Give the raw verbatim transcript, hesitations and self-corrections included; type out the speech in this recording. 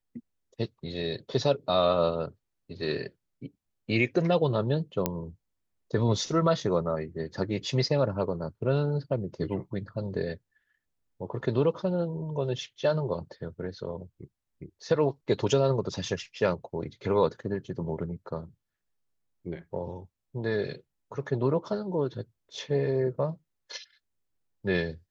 대- 이제 퇴사, 아, 이제 이- 일이 끝나고 나면 좀 대부분 술을 마시거나 이제 자기 취미 생활을 하거나 그런 사람이 그죠? 대부분이긴 한데 뭐 그렇게 노력하는 거는 쉽지 않은 것 같아요. 그래서 이- 이 새롭게 도전하는 것도 사실 쉽지 않고 이제 결과가 어떻게 될지도 모르니까 네. 어 근데 그렇게 노력하는 것 자체가 네.